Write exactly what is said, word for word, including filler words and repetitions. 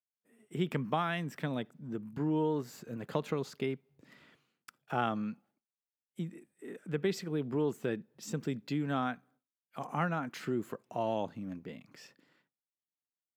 he combines kind of like the rules and the cultural scape. Um, he, they're basically rules that simply do not, are not true for all human beings.